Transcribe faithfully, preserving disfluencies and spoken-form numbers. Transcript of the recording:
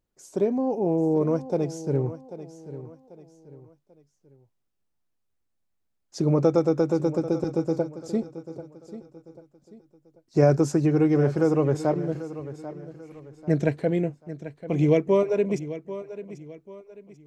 ¿Extremo o no es tan extremo? Así como ta ta ta ta ta ta ta ta ta ta ta, ta, ¿sí? Ya, entonces yo creo que prefiero tropezarme mientras camino. Porque igual puedo andar en bici.